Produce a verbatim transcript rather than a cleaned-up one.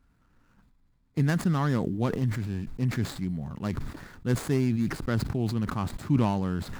In that scenario, what interests interests you more? Like, let's say the express pull is going to cost two dollars,